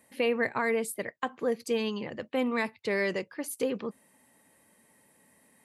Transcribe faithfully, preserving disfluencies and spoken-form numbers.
favorite artists that are uplifting, you know, the Ben Rector, the Chris Stapleton.